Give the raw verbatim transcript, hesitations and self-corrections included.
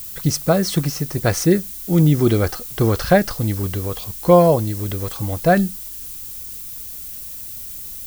ce qui se passe, ce qui s'était passé au niveau de votre, de votre être, au niveau de votre corps, au niveau de votre mental.